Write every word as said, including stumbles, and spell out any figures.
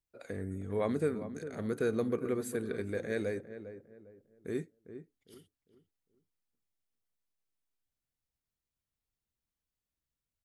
يعني هو عامة عامة اللمبة الأولى بس اللي اللي هي العيد. إيه؟